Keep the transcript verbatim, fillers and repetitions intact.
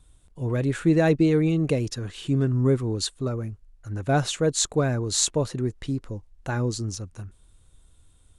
Already through the Iberian Gate a human river was flowing, and the vast red square was spotted with people, thousands of them.